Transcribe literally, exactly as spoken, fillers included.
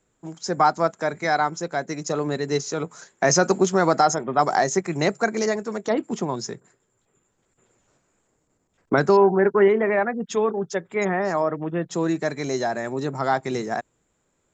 से बात बात करके आराम से कहते कि चलो मेरे देश चलो, ऐसा तो कुछ मैं बता सकता था। अब ऐसे किडनैप करके ले जाएंगे तो मैं क्या ही पूछूंगा उनसे। मैं तो मेरे को यही लगेगा ना कि चोर उचक्के हैं और मुझे चोरी करके ले जा रहे हैं, मुझे भगा के ले जा रहे हैं।